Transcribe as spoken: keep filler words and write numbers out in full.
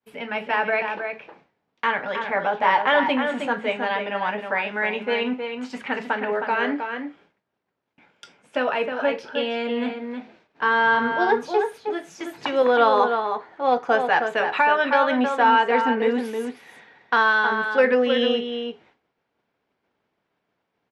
in my fabric. fabric. I don't really I don't care really about care that. About I don't think I don't this think is something, something that I'm going to want to frame or anything. or anything. It's just kind of fun, to work, fun to work on. So I so put, I put in, in um, well, let's well, just, let's just, let's just do a little, little, a little close, little close up. up. So Parliament so Building, we saw, there's a moose, there's a moose. um, um fleur-de-lis,